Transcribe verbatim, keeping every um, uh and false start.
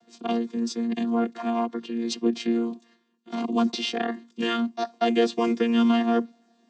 life is and what kind of opportunities would you uh, want to share? Yeah, I guess one thing on my heart